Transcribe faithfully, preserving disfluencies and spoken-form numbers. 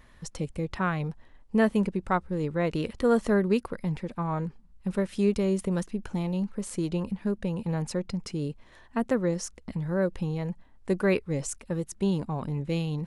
take their time. Nothing could be properly ready till the third week were entered on, and for a few days they must be planning, proceeding, and hoping in uncertainty, at the risk, in her opinion, the great risk of its being all in vain.